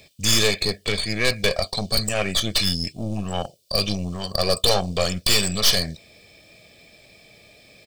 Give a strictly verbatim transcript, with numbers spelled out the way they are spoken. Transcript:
dire che preferirebbe accompagnare i suoi figli uno ad uno alla tomba in piena innocenza